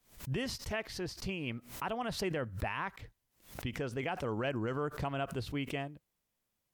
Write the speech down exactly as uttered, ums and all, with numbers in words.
this Texas team, I don't want to say they're back because they got the Red River coming up this weekend.